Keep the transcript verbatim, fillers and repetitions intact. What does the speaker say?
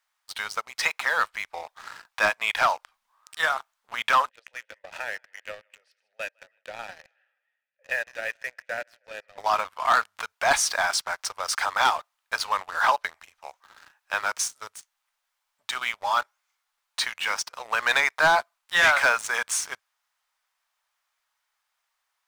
do is that we take care of people that need help. Yeah. We don't just leave them behind. We don't just let them die. And I think that's when a lot of our the best aspects of us come out, is when we're helping people. And that's that's do we want to just eliminate that? Yeah. Because it's it,